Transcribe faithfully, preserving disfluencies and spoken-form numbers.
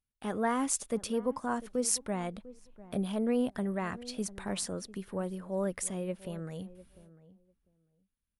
At last the tablecloth was spread, and Henry unwrapped his parcels before the whole excited family.